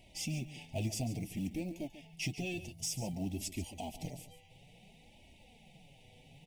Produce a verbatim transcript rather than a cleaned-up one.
Си Александр Филипенко читает свободовских авторов.